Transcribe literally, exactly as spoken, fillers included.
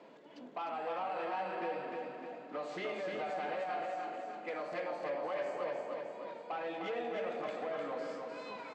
para llevar adelante los fines, las tareas que nos hemos propuesto para el bien de nuestros pueblos.